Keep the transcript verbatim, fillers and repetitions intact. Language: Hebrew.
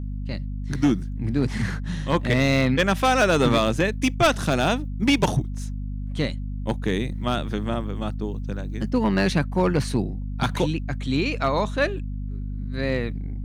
כן. גדוד. גדוד. אוקיי. ונפל על הדבר הזה, טיפת חלב מבחוץ. כן. אוקיי, מה, ומה, ומה הטור רוצה להגיד? הטור אומר שהכל אסור. הכלי, האוכל, ו...